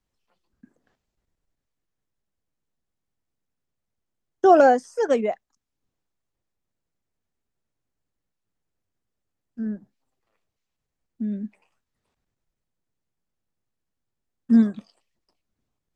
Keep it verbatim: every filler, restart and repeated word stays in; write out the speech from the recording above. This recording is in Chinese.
做了四个月。嗯嗯嗯。